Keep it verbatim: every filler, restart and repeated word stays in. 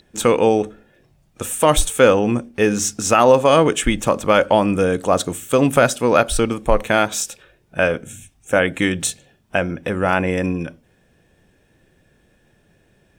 Total, the first film is Zalava, which we talked about on the Glasgow Film Festival episode of the podcast. Uh, very good um, Iranian